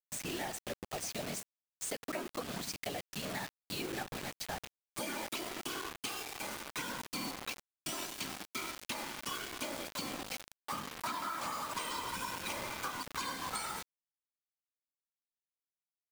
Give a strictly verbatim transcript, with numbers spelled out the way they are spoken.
y las preocupaciones se curan con música latina y una buena charla.